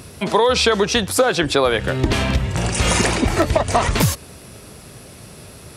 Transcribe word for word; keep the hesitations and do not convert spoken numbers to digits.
Проще обучить пса, чем человека.